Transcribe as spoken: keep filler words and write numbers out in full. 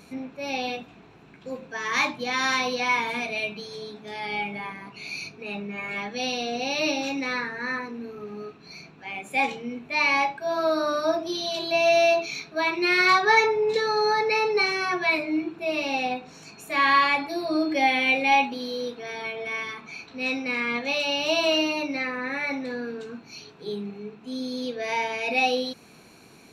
ಉಪಾಧ್ಯಾಯರಡಿಗಳ ನೆನವೇ ನಾನು ವಸಂತ ಕೋಗಿಲೆ ವನವನ್ನು ನೆನವಂತೆ ಸಾಧುಗಳಡಿಗಳ ನೆನವೇ ನಾನು ಇಂದಿವರೈ